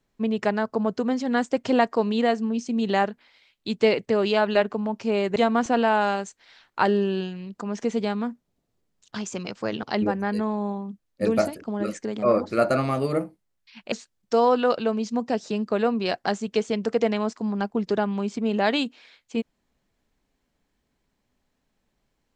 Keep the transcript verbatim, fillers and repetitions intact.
Dominicana, como tú mencionaste que la comida es muy similar y te, te oí hablar como que llamas a las, al, ¿cómo es que se llama? Ay, se me fue el, no- al Los- banano El, pa- dulce, ¿cómo le es los- que le oh, el llamamos? plátano maduro. Es todo lo, lo mismo que aquí en Colombia, así que siento que tenemos como una cultura muy similar y sí,